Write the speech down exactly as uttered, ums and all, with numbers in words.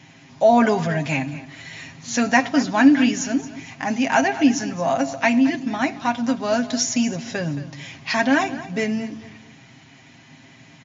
all over again. So that was one reason. And the other reason was I needed my part of the world to see the film. Had I been